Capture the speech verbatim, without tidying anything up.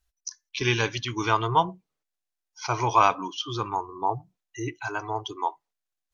Quel est l'avis du Gouvernement ? Favorable au sous-amendement et à l'amendement.